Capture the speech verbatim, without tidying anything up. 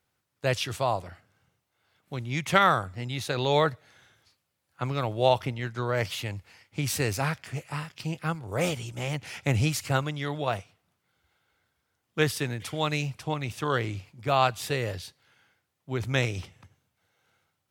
That's your Father. When you turn and you say, Lord, I'm going to walk in your direction, he says, I, I can't, I'm ready, man. And he's coming your way. Listen, in twenty twenty-three, God says, with me,